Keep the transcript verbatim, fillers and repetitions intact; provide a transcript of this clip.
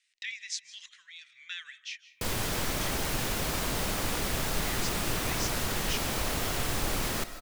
Day this mockery of marriage.